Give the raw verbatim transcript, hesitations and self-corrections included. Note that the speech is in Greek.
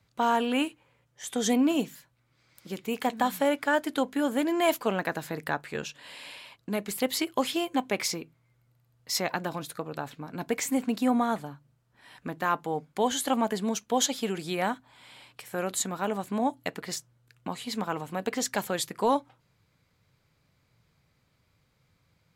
πάλι στο Zenith. Γιατί κατάφερε κάτι το οποίο δεν είναι εύκολο να καταφέρει κάποιος. Να επιστρέψει, όχι να παίξει σε ανταγωνιστικό πρωτάθλημα, να παίξει στην εθνική ομάδα. Μετά από πόσους τραυματισμούς, πόσα χειρουργία, και θεωρώ ότι σε μεγάλο βαθμό έπαιξες, όχι σε μεγάλο βαθμό, έπαιξες καθοριστικό